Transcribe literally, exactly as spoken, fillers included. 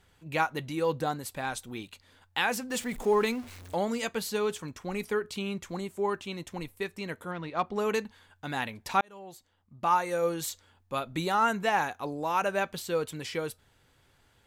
got the deal done this past week. As of this recording, only episodes from twenty thirteen, twenty fourteen, and twenty fifteen are currently uploaded. I'm adding titles, bios, but beyond that, a lot of episodes from the shows.